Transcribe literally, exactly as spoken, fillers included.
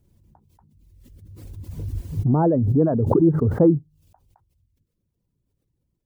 Malam yana da kuɗi sosai.